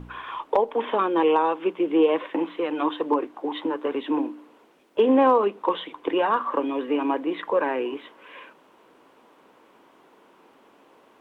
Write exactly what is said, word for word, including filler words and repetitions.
όπου θα αναλάβει τη διεύθυνση ενός εμπορικού συνεταιρισμού. Είναι ο εικοσιτριάχρονος Διαμαντής Κοραής,